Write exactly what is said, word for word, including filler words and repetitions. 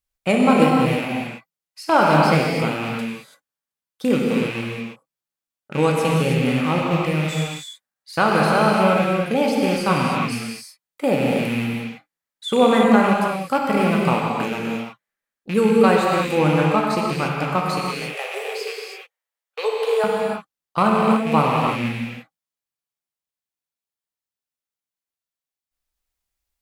Emma Gepler. Saagan seikkailu. Kilpailu. Ruotsinkielinen alkuteos. Saga Sagor Glestil Samtis. T V. Suomentanut Katriina Kauppila. Julkaistu vuonna kaksituhattakaksikymmentäyksi. Lukija Anna Valkonen.